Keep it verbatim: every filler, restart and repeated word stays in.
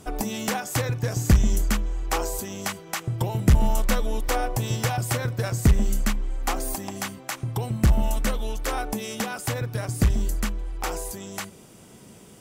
A ti y hacerte así, así, como te gusta a ti y hacerte así, así, como te gusta a ti y hacerte así, así.